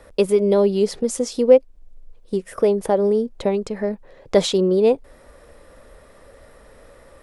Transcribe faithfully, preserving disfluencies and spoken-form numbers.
"Is it no use, Missus Hewitt?" he exclaimed suddenly, turning to her. "Does she mean it?"